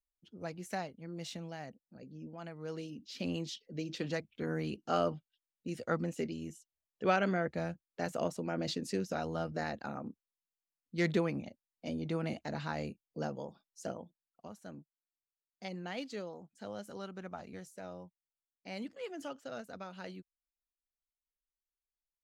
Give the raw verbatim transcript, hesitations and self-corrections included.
like you said, you're mission led. Like you want to really change the trajectory of these urban cities throughout America. That's also my mission too. So I love that um, you're doing it and you're doing it at a high level. So awesome. And Nigel, tell us a little bit about yourself. And you can even talk to us about how you